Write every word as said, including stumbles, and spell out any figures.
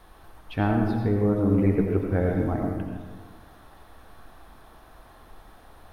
Chance favours only the prepared mind.